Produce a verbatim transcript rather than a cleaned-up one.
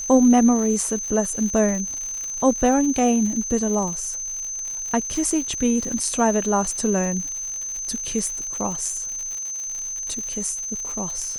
O memories that bless and burn, O barren gain and bitter loss, I kiss each bead and strive at last to learn to kiss the cross, to kiss the cross.